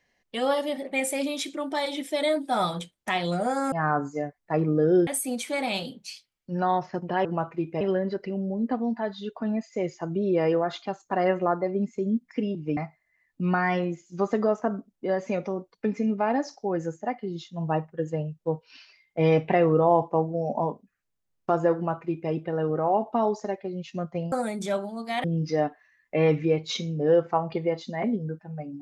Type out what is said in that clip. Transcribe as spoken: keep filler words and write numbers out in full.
Eu pensei a gente ir para um país diferentão, tipo Tailândia, Ásia, Tailândia. assim, diferente. Nossa, dá uma trip. A Tailândia eu tenho muita vontade de conhecer, sabia? Eu acho que as praias lá devem ser incríveis, né? Mas você gosta, assim, eu tô, tô pensando em várias coisas. Será que a gente não vai, por exemplo, para a Europa, algum, ó, fazer alguma trip aí pela Europa? Ou será que a gente mantém Tailândia, algum lugar. Índia, é, Vietnã? Falam que Vietnã é lindo também, né?